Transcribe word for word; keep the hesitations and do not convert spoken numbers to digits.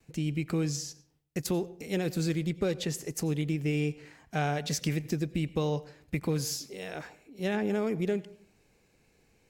because it's all, you know, it was already purchased. It's already there. Uh, just give it to the people because, yeah, yeah, you know, we don't